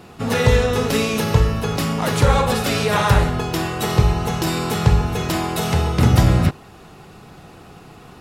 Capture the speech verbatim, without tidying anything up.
We'll leave our troubles behind.